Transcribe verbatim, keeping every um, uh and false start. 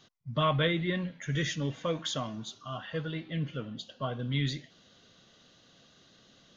Barbadian traditional folk songs are heavily influenced by the music